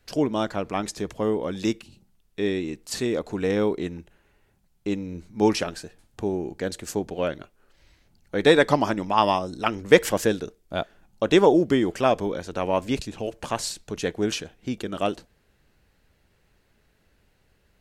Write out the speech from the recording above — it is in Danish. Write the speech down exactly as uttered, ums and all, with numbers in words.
utrolig meget carte blanche til at prøve at ligge øh, til at kunne lave en, en målchance på ganske få berøringer. Og i dag, der kommer han jo meget, meget langt væk fra feltet. Ja. Og det var O B jo klar på. Altså, der var virkelig hårdt pres på Jack Wilshere, helt generelt.